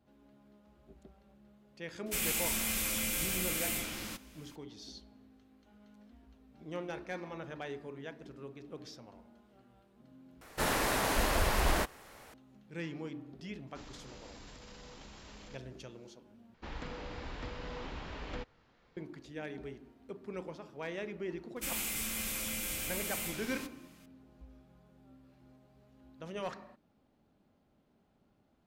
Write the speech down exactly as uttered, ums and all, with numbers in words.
te xamul ne ko ñu ñoom yàgg mosu koo gis ñoom ñaar kenn mën na fee bàyyi ko lu yàgg te doo gis doo gis sa morom rëy mooy diir mbagg suñu borom yàlla nañ ci Yàlla musal tënk ci yaari bayit ëpp na ko sax waaye yaari bayit yi ku ko jàpp da nga jàpp lu dëgër dafa ñoo wax